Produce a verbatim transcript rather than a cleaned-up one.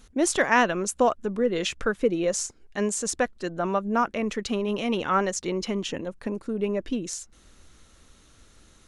Mister Adams thought the British perfidious, and suspected them of not entertaining any honest intention of concluding a peace.